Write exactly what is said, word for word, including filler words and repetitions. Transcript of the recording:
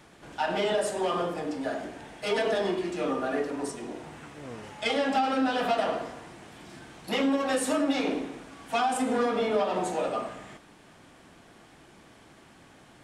amela suma man fentiñaji e ñanta ñin kiitiyolo nalete muslimo e ñantano nale fadam nin moɓe sunni faasi bulo dino ala musola kam